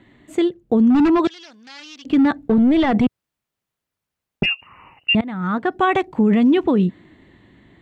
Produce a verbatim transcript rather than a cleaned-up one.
ഒന്നിനു മുകളിൽ ഒന്നായിരിക്കുന്ന ഒന്നിലധികം ഞാൻ ആകപ്പാടെ കുഴഞ്ഞുപോയി.